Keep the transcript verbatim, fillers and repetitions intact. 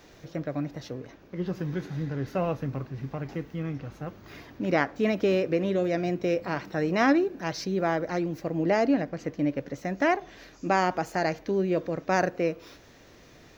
Por ejemplo, con esta lluvia. Aquellas empresas interesadas en participar, ¿qué tienen que hacer? Mira, tiene que venir obviamente hasta DINAVI, allí va, hay un formulario en el cual se tiene que presentar, va a pasar a estudio por parte